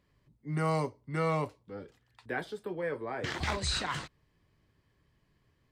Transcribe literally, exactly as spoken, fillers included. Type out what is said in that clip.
No, no. But that's just a way of life. I was shocked.